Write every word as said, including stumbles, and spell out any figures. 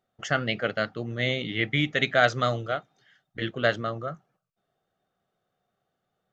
नुकसान नहीं करता। तो मैं ये भी तरीका आजमाऊंगा, बिल्कुल आजमाऊंगा।